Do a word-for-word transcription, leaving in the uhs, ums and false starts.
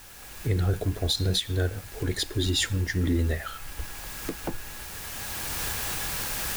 et une récompense nationale pour l'exposition du millénaire.